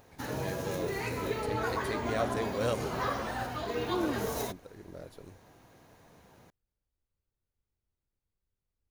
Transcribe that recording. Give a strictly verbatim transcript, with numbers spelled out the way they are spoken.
They take me out, they will. I can imagine.